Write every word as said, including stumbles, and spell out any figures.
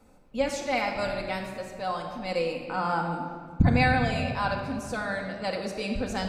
Yesterday I voted against this bill in committee, um, primarily out of concern that it was being presented